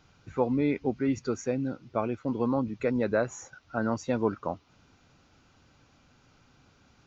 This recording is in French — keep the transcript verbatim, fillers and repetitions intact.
Formé au Pléistocène par l'effondrement du Cañadas, un ancien volcan.